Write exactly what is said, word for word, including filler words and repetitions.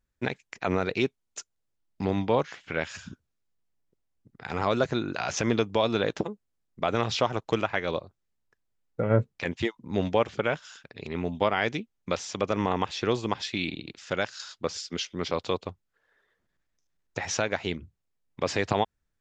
هناك انا لقيت ممبار فراخ. انا هقول لك الاسامي الاطباق اللي لقيتها، بعدين هشرح لك كل حاجه بقى. تمام. كان في ممبار فراخ، يعني ممبار عادي بس بدل ما محشي رز محشي فراخ، بس مش مش قطاطه. تحسها جحيم، بس هي طعمها